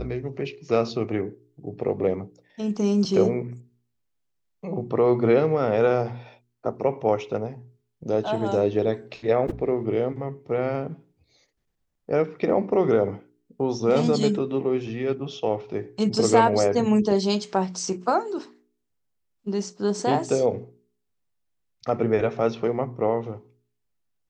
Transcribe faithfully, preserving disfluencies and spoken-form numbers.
mesmo pesquisar sobre o, o problema. Entendi. Então, o programa era a proposta, né, da Aham. atividade era criar um programa para era criar um programa usando a Entendi. metodologia do software, E um tu programa sabe se tem web. muita gente participando desse processo? Então, a primeira fase foi uma prova.